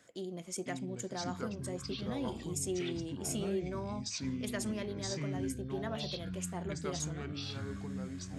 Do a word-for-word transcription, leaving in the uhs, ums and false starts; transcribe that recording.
y necesitas Y mucho trabajo y necesitas mucha mucho disciplina y, trabajo y y mucha si, y disciplina si y, no y estás muy si, alineado con la sí, disciplina vas a no tener que estarlo estás quieras o muy no. alineado con la disciplina.